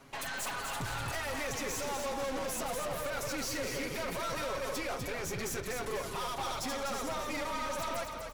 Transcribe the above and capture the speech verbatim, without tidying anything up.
Neste sábado, no Salão Fest Cheque Carvalho, dia treze de setembro, a partir das nove horas da noite.